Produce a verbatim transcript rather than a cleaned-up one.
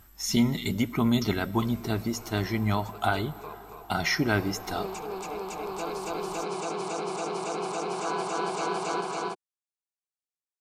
Sean est diplômé de la Bonita Vista Junior High à Chula Vista.